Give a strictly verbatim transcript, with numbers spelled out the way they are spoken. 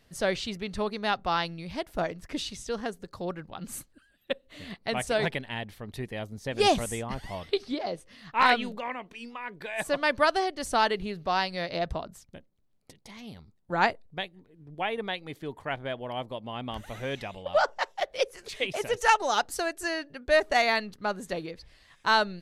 So she's been talking about buying new headphones because she still has the corded ones. And like, so, like an ad from two thousand seven yes. for the iPod. Yes. Are um, you gonna be my girl? So my brother had decided he was buying her AirPods. But, d- damn. Right? Make, way to make me feel crap about what I've got my mum for her double up. it's, it's a double up, so it's a birthday and Mother's Day gift. Um,